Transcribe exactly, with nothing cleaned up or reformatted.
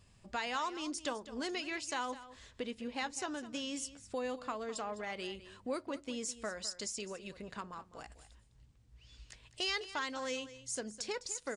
By all means, don't limit yourself, but if you have some of these foil colors already, work with these first to see what you can come up with. And finally, some tips for